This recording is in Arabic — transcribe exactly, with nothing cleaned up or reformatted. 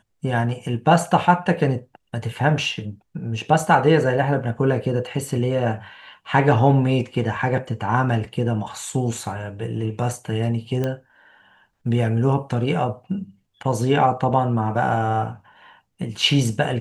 يعني الباستا حتى كانت ما تفهمش، مش باستا عادية زي اللي احنا بناكلها كده، تحس اللي هي حاجة هوم ميد كده، حاجة بتتعمل كده مخصوص ع- للباستا يعني كده. بيعملوها بطريقة فظيعة طبعا، مع بقى التشيز بقى